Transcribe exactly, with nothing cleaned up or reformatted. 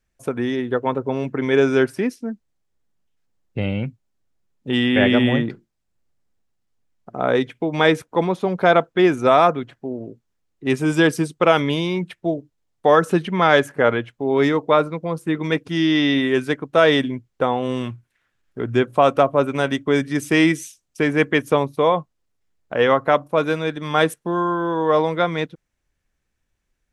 ali já conta como um primeiro exercício, né? Sim, pega E muito. aí, tipo, mas como eu sou um cara pesado, tipo, esse exercício pra mim, tipo, força demais, cara. Tipo, eu quase não consigo meio que executar ele. Então, eu devo estar fazendo ali coisa de seis, seis repetições só. Aí eu acabo fazendo ele mais por alongamento.